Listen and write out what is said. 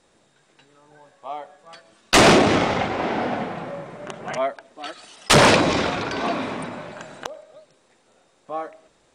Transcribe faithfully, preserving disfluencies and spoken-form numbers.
Fire. Fire. Fire. Fire.